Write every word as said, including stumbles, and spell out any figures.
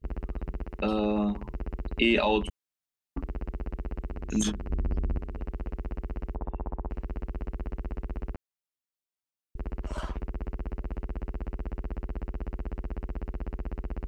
Äh, E-Auto.